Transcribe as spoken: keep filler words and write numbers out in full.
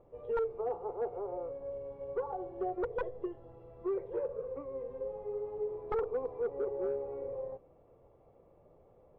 I'll never get this picture.